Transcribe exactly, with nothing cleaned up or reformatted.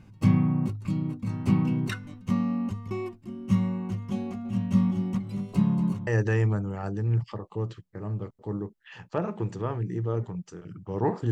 دايما ويعلمني الحركات والكلام ده كله. فانا كنت بعمل ايه بقى؟ كنت بروح